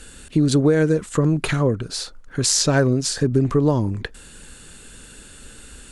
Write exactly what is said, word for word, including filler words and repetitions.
He was aware that from cowardice, her silence had been prolonged.